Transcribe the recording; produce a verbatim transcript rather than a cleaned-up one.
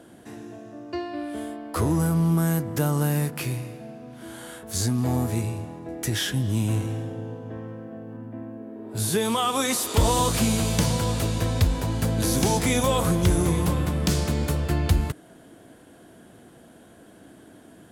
Кулемет далекий в зимовій тишині. Зимовий спокій, звуки вогню.